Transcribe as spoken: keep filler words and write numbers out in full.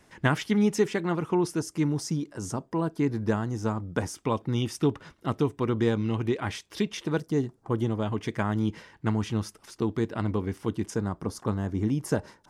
Návštěvníci však na vrcholu stezky musí zaplatit daň za bezplatný vstup, a to v podobě mnohdy až tři čtvrtě hodinového čekání na možnost vstoupit anebo vyfotit se na prosklené vyhlídce.